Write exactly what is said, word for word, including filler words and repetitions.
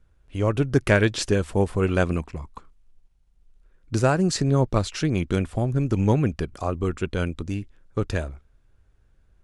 He ordered the carriage, therefore, for eleven o'clock, desiring Signor Pastrini to inform him the moment that Albert returned to the hotel.